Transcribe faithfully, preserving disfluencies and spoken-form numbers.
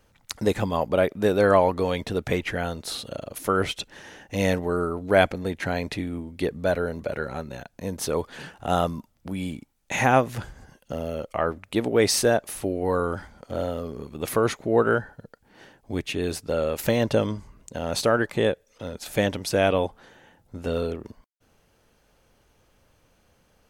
they come out. But I, they're all going to the Patreons uh, first, and we're rapidly trying to get better and better on that. And so um, we have uh, our giveaway set for uh, the first quarter, which is the Phantom uh, starter kit. Uh, it's Phantom saddle, the